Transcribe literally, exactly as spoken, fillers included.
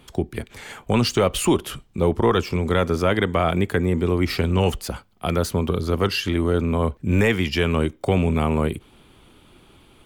skuplje. Ono što je apsurd, da u proračunu grada Zagreba nikad nije bilo više novca, a da smo završili u jednoj neviđenoj komunalnoj